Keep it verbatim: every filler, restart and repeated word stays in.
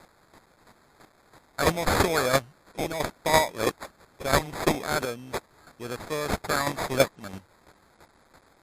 Elmer Sawyer, Enos Bartlett, James C. Adams were the first Crown selectmen.